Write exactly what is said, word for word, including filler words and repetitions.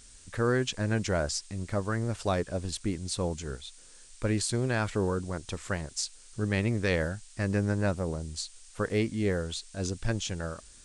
courage and address in covering the flight of his beaten soldiers, but he soon afterward went to France, remaining there and in the Netherlands for eight years as a pensioner